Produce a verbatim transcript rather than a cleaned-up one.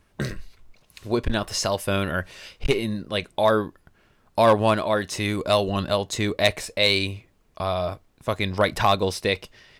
whipping out the cell phone or hitting like R R one, R two, L one, L two, X, A, uh, fucking right toggle stick